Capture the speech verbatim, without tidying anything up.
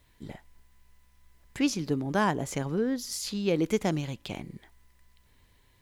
Puis il demanda à la serveuse si elle était américaine.